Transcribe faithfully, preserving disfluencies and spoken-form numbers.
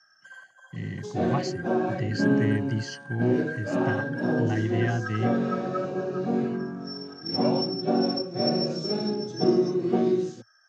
Eh, como base de este disco está la idea de